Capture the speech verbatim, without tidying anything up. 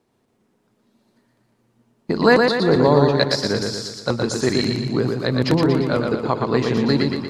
It led to a large exodus of the city, with a majority of the population leaving.